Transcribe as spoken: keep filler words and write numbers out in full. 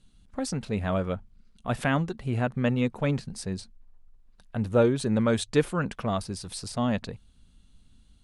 Presently, however, I found that he had many acquaintances, and those in the most different classes of society.